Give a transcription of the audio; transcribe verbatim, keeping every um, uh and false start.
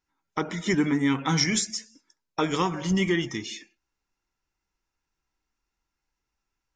appliqués de manière injuste, aggravent l'inégalité.